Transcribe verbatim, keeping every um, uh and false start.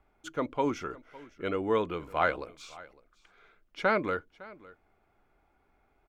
composure in a world of violence. Chandler